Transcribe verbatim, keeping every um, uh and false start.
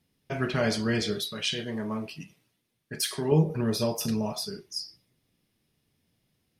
Advertise razors by shaving a monkey. It's cruel and results in lawsuits.